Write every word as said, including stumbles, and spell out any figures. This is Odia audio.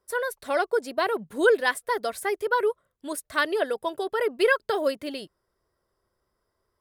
ଭକ୍ଷଣ ସ୍ଥଳକୁ ଯିବାର ଭୁଲ୍ ରାସ୍ତା ଦର୍ଶାଇଥିବାରୁ ମୁଁ ସ୍ଥାନୀୟ ଲୋକଙ୍କ ଉପରେ ବିରକ୍ତ ହୋଇଥିଲି।